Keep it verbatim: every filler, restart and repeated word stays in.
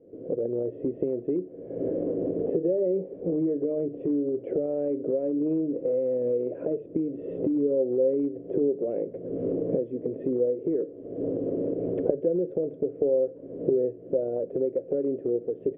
of N Y C C N C. Today we are going to try grinding a high-speed steel lathe tool blank, as you can see right here. I've done this once before with uh, to make a threading tool for sixty